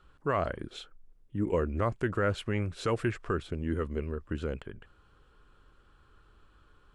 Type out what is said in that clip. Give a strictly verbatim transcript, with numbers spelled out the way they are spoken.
Rise. You are not the grasping, selfish person you have been represented.